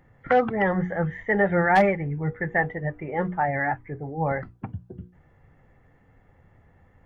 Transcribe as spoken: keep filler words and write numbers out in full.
Programs of Cinevariety were presented at the Empire after the war.